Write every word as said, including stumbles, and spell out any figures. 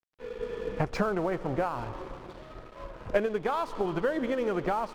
have turned away from God. And in the gospel, at the very beginning of the gospel,